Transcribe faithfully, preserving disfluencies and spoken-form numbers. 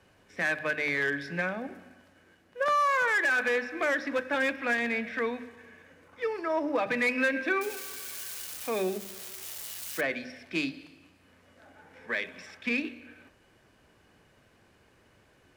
Seven years now. Lord of his mercy, what time flying in truth. You know who up in England too? Who? Freddie Skeet. Freddie Skeet?